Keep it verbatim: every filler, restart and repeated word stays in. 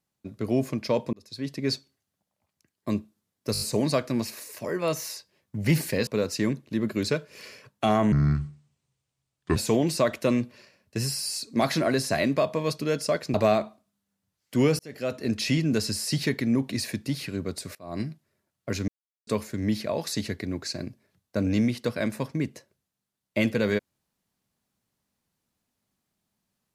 Beruf und Job und dass das wichtig ist. Und der Sohn sagt dann was voll was Wiffes bei der Erziehung, liebe Grüße. Ähm, der Sohn sagt dann, das ist, mag schon alles sein, Papa, was du da jetzt sagst, aber du hast ja gerade entschieden, dass es sicher genug ist, für dich rüberzufahren. Also muss es doch für mich auch sicher genug sein. Dann nimm mich doch einfach mit. Entweder wir